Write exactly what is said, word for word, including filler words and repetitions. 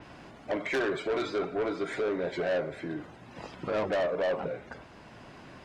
I'm curious, what is the what is the feeling that you have if you well, about about that?